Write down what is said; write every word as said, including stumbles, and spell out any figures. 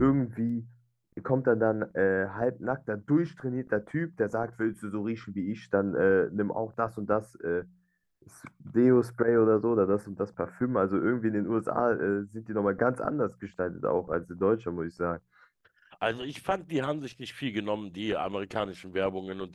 irgendwie kommt dann dann äh, halbnackter, durchtrainierter Typ, der sagt, willst du so riechen wie ich, dann äh, nimm auch das und das äh, Deo-Spray oder so, oder das und das Parfüm. Also irgendwie in den U S A äh, sind die nochmal ganz anders gestaltet auch als in Deutschland, muss ich sagen. Also ich fand, die haben sich nicht viel genommen, die amerikanischen Werbungen und